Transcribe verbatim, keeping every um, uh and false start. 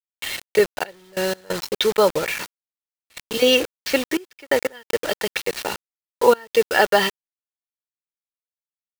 تبقى الخطوبة بره. ليه؟ في البيت كده كده هتبقى تكلفة وهتبقى بهدلة